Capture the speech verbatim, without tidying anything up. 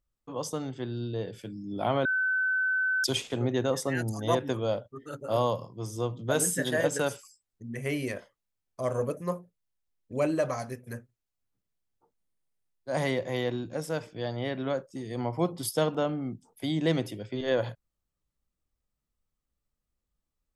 اصلا في ال- في العمل السوشيال ميديا ده اصلا هي ان هي اتقربنا. بتبقى اه بالظبط، طب بس انت شايف للاسف. ان هي قربتنا ولا بعدتنا؟ لا، هي هي للاسف يعني هي دلوقتي المفروض تستخدم في ليميت، يبقى في